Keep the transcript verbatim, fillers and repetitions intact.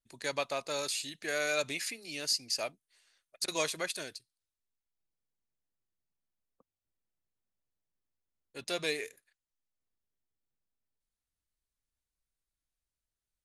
porque a batata chip é bem fininha assim, sabe? Mas eu gosto bastante. Eu também.